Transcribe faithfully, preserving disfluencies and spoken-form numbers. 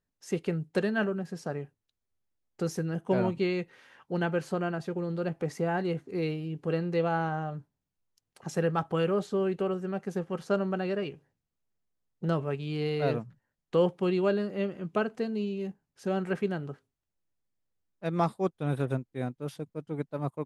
si es que entrena lo necesario. Entonces no es como Claro. que una persona nació con un don especial y, es- eh, y por ende va a ser el más poderoso y todos los demás que se esforzaron van a quedar ahí. No, pues aquí eh, Claro. todos por igual en, en- en parten y se van refinando. Es más justo en ese sentido. Entonces creo que está mejor